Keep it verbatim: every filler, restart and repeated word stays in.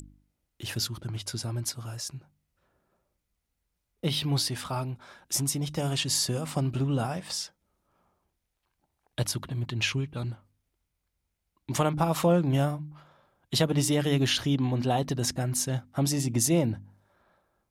Ich versuchte mich zusammenzureißen. Ich muss Sie fragen, sind Sie nicht der Regisseur von Blue Lives? Er zuckte mit den Schultern. Von ein paar Folgen, ja. Ich habe die Serie geschrieben und leite das Ganze. Haben Sie sie gesehen?